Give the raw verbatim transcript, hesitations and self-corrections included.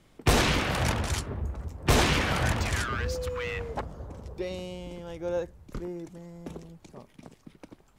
Our terrorists win. Damn, I got a clip, man. Oh.